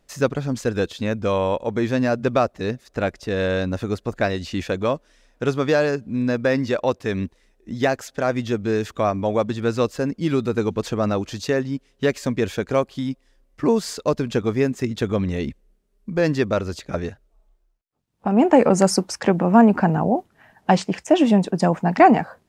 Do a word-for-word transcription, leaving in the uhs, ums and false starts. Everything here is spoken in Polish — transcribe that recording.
Zapraszam serdecznie do obejrzenia debaty w trakcie naszego spotkania dzisiejszego. Rozmawiane będzie o tym, jak sprawić, żeby szkoła mogła być bez ocen, ilu do tego potrzeba nauczycieli, jakie są pierwsze kroki, plus o tym, czego więcej i czego mniej. Będzie bardzo ciekawie. Pamiętaj o zasubskrybowaniu kanału, a jeśli chcesz wziąć udział w nagraniach,